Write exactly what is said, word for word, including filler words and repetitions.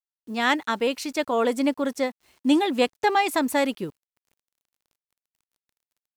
ഞാൻ അപേക്ഷിച്ച കോളേജിനെക്കുറിച്ച് നിങ്ങൾ വ്യക്തമായി സംസാരിക്കൂ.